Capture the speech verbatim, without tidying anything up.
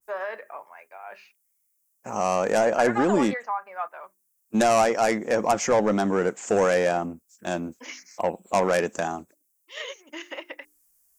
good. Oh my gosh. Uh, yeah, I, I, I really. Know what you're talking about though. No, I, I, I'm sure I'll remember it at four a m and I'll, I'll write it down.